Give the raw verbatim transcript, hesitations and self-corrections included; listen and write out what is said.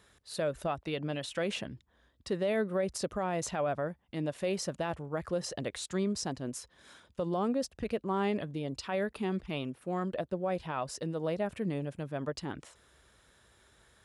So thought the administration. To their great surprise, however, in the face of that reckless and extreme sentence, the longest picket line of the entire campaign formed at the White House in the late afternoon of November tenth.